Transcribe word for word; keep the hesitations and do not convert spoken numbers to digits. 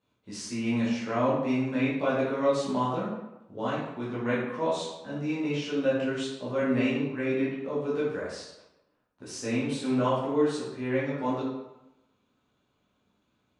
He's seeing a shroud being made by the girl's mother, white with a red cross and the initial letters of her name braided over the breast. The same soon afterwards appearing upon the